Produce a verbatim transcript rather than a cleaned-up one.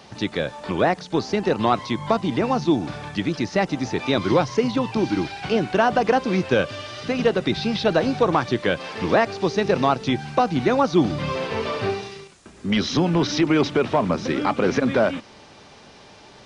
No Expo Center Norte, Pavilhão Azul, de vinte e sete de setembro a seis de outubro. Entrada gratuita. Feira da Pechincha da Informática, no Expo Center Norte, Pavilhão Azul. Mizuno Serious Performance apresenta